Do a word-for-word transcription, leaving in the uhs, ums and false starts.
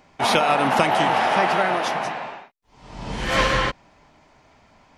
Sir Adam, thank you. Thank you very much.